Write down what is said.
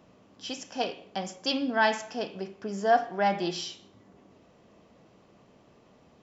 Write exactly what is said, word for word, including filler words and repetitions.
cheesecake and steamed Rice Cake with Preserved Radish